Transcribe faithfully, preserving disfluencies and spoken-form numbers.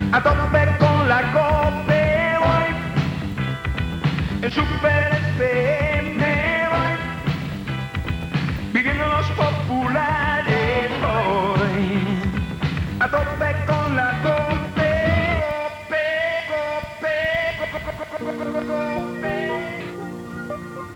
A tope con la COPE voy, el Super F M voy, viviendo los populares voy. A tope con la COPE, COPE, COPE, COPE, COPE, COPE.